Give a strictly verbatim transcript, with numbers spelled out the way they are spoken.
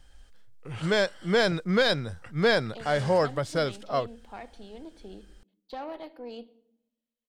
Men, men, men, men, I heard myself out. Party unity, Jowett agreed